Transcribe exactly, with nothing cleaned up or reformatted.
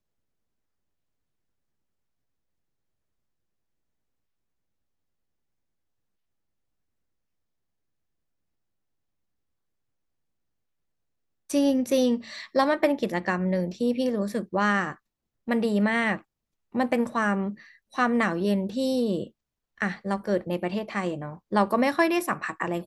จริงจริงแล้วมันเป็นกิจกรรมหนึ่งที่พี่รู้สึกว่ามันดีมากมันเป็นความความหนาวเย็นที่อ่ะเราเกิดในประเทศไทยอะเนาะเราก็ไม่ค่อยได้สัมผัสอะไร